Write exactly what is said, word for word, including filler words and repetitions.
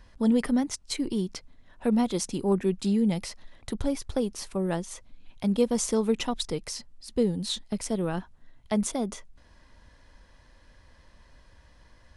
When we commenced to eat, Her Majesty ordered the eunuchs to place plates for us, and give us silver chopsticks, spoons, et cetera, and said,